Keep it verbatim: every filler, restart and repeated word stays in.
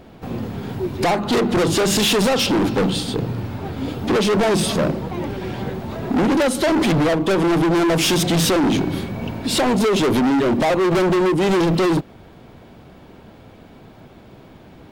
Takie procesy się zaczną w Polsce. Proszę Państwa, nie nastąpi gwałtowna wymiana wszystkich sędziów. Sądzę, że wymienią paru i będą mówili, że to jest